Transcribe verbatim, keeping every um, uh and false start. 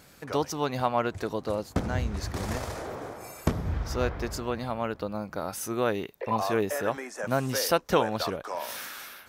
ドツボにはまるってことはないんですけどね。そうやってツボにはまるとなんかすごい面白いですよ。何にしたっても面白い。